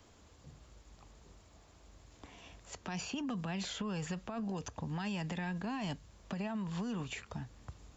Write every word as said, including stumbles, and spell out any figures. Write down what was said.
спасибо большое за погодку моя дорогая прям выручка